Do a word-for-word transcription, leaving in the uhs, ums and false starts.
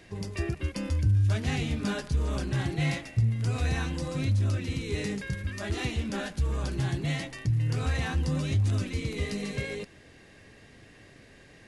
Fanya ima tuonane, roho yangu itulie. Fanya ima tuonane, roho yangu itulie.